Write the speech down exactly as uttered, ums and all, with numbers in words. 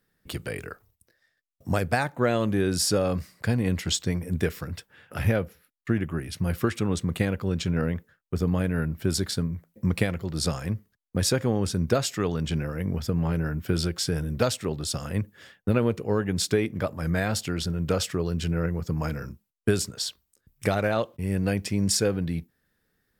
incubator. My background is uh, kind of interesting and different. I have three degrees. My first one was mechanical engineering with a minor in physics and mechanical design. My second one was industrial engineering with a minor in physics and industrial design. Then I went to Oregon State and got my master's in industrial engineering with a minor in business. Got out in nineteen seventy.